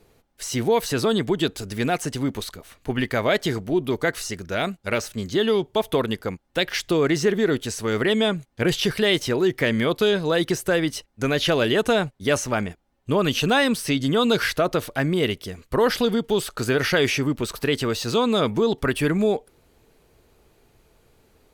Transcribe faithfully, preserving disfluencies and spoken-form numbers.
Всего в сезоне будет двенадцать выпусков. Публиковать их буду, как всегда, раз в неделю по вторникам. Так что резервируйте свое время, расчехляйте лайкометы, лайки ставить. До начала лета я с вами. Ну а начинаем с Соединенных Штатов Америки. Прошлый выпуск, завершающий выпуск третьего сезона, был про тюрьму